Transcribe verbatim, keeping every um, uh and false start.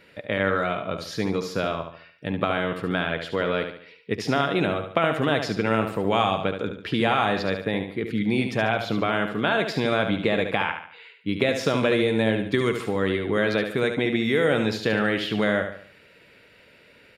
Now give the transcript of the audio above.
era of single cell and bioinformatics, where like it's not, you know, bioinformatics has been around for a while, but the P Is, I think, if you need to have some bioinformatics in your lab, you get a guy. You get somebody in there to do it for you. Whereas I feel like maybe you're in this generation where